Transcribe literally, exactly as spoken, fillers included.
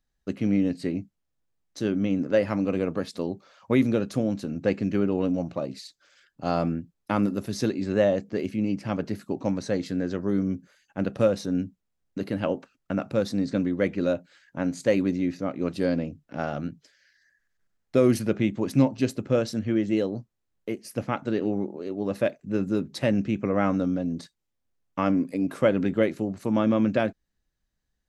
the community to mean that they haven't got to go to Bristol or even go to Taunton. They can do it all in one place. Um, and that the facilities are there, that if you need to have a difficult conversation, there's a room and a person that can help. And that person is going to be regular and stay with you throughout your journey. Um, those are the people. It's not just the person who is ill. It's the fact that it will, it will affect the, the ten people around them. And I'm incredibly grateful for my mum and dad.